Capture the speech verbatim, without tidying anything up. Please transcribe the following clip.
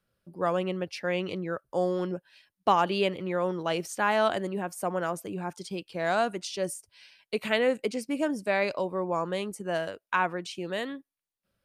growing and maturing in your own body and in your own lifestyle, and then you have someone else that you have to take care of. It's just it kind of it just becomes very overwhelming to the average human.